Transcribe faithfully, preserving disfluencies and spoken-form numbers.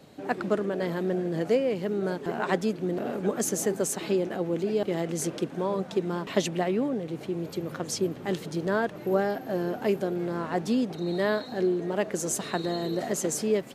أكبر منها من هذا يهم عديد من المؤسسات الصحية الأولية فيها ليزيكيبمون كما حجب العيون اللي فيه مئتين وخمسين ألف دينار، وأيضا عديد من المراكز الصحة الأساسية.